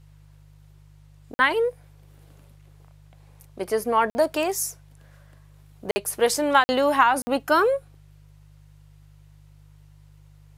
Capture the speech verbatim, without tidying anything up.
nine, which is not the case. The expression value has become